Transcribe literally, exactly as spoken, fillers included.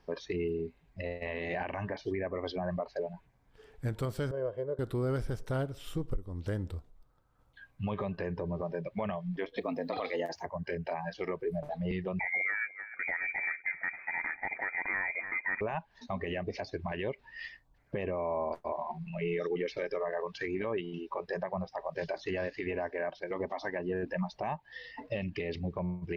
ver si eh, arranca su vida profesional en Barcelona. Entonces me imagino que tú debes estar súper contento. Muy contento, muy contento. Bueno, yo estoy contento porque ella está contenta, eso es lo primero. A mí, donde... aunque ya empieza a ser mayor, pero muy orgulloso de todo lo que ha conseguido y contenta cuando está contenta. Si ella decidiera quedarse, lo que pasa que ayer el tema está en que es muy complicado